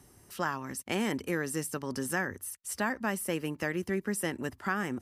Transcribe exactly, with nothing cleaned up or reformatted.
flowers, and irresistible desserts. Start by saving thirty-three percent with Prime